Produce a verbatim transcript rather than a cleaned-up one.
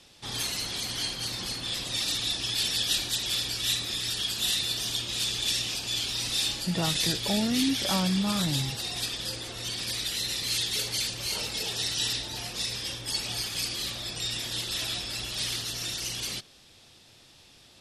Doctor Orange Online.